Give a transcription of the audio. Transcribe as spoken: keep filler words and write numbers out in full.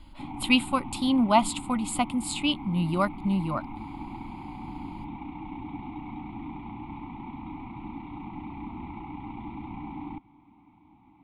three fourteen West forty-second Street, New York, New York.